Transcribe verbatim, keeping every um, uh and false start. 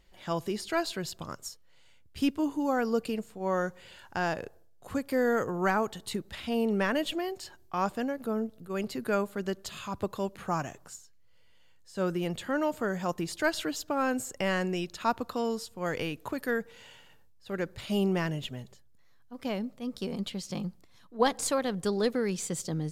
healthy stress response. People who are looking for a quicker route to pain management often are going, going to go for the topical products. So the internal for healthy stress response and the topicals for a quicker sort of pain management. Okay, thank you. Interesting. What sort of delivery system is